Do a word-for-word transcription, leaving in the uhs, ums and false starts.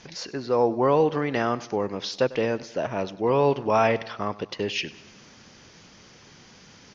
This is a world-renowned form of step dance that has worldwide competition.